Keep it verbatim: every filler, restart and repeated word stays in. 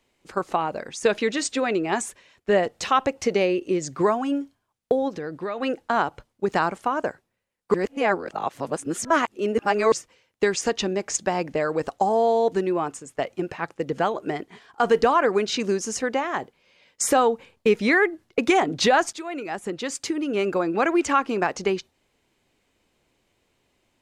her father. So if you're just joining us, the topic today is growing older, growing up without a father. There's such a mixed bag there with all the nuances that impact the development of a daughter when she loses her dad. So if you're, again, just joining us and just tuning in going, what are we talking about today?